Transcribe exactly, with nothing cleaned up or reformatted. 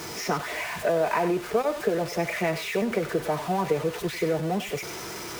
Ça. Euh, à l'époque, lors de sa création, quelques parents avaient retroussé leurs manches.